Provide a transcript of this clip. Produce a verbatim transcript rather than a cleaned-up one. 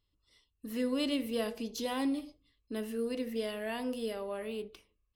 viwili vya kijani na viwili vya rangi ya waridi.